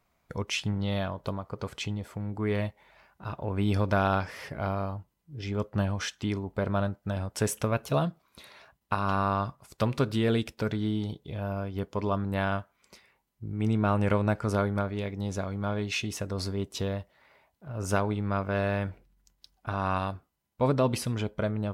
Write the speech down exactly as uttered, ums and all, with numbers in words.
o Číne a o tom, ako to v Číne funguje a o výhodách životného štýlu permanentného cestovateľa. A v tomto dieli, ktorý je podľa mňa minimálne rovnako zaujímavý, ak nie zaujímavejší, sa dozviete zaujímavé a povedal by som, že pre mňa